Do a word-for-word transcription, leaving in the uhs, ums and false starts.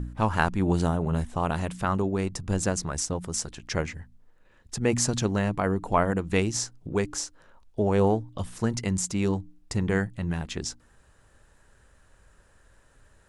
How happy was I when I thought I had found a way to possess myself of such a treasure. To make such a lamp I required a vase, wicks, oil, a flint and steel, tinder, and matches.